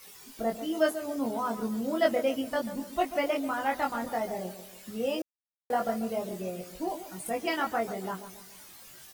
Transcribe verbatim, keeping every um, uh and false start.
ಪ್ರತಿ ವಸ್ತುನು ಅದ್ರ ಮೂಲ ಬೆಲೆಗಿಂತ ದುಪ್ಪಟ್ಟು ಬೆಲೆಗೆ ಮಾರಾಟ ಮಾಡ್ತಾ ಇದ್ದಾರೆ. ಏನ್ ಬಂದಿದೆ ಅವರಿಗೆ, ಅಸಹ್ಯನಪ್ಪ ಇದೆಲ್ಲ.